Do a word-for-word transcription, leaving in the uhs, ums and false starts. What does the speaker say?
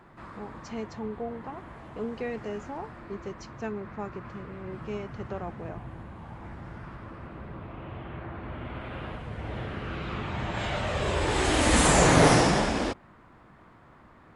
어, 제 전공과 연결돼서 이제 직장을 구하게 되게 되더라고요.